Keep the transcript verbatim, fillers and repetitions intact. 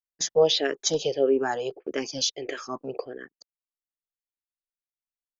باشد چه کتابی برای کودکش انتخاب می‌کند.